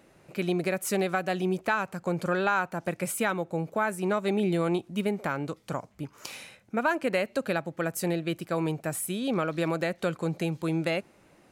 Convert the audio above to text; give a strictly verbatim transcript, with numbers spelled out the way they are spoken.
che l'immigrazione vada limitata, controllata, perché siamo con quasi nove milioni diventando troppi. Ma va anche detto che la popolazione elvetica aumenta sì, ma lo abbiamo detto al contempo invecchia.